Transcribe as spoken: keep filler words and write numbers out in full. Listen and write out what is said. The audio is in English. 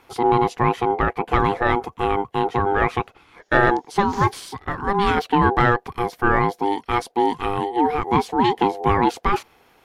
administration, Doctor Kelly Hunt and Andrew Murphy. Um, so let's, uh, let me ask you about, as far as the S B A, you have, this week is very special.